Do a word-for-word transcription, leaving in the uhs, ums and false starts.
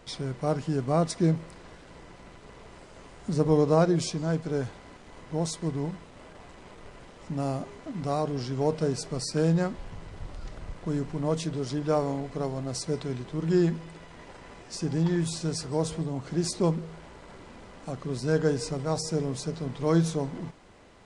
eparhije Bačke, zablagodarivši najpre Gospodu na daru života i spasenja, koji u punoći doživljavamo upravo na svetoj liturgiji, sjedinjujući se s Gospodom Hristom, a kroz njega i sa Vaselom Svetom Trojicom